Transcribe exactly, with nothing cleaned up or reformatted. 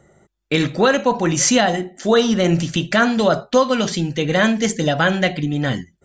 El cuerpo policial fue identificando a todos los integrantes de la banda criminal.